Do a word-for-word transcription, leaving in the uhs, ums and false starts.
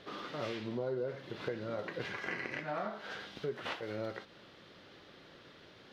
Nou, bij mij werkt. Ik heb geen haak. Geen haak? Ik heb geen haak.